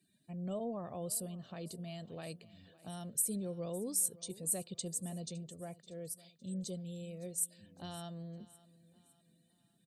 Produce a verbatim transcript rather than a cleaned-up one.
I know are also in high demand, like um, senior roles, chief executives, managing directors, engineers, um,